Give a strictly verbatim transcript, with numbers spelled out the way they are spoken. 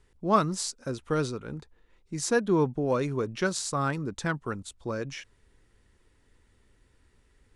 Once, as president, he said to a boy who had just signed the temperance pledge,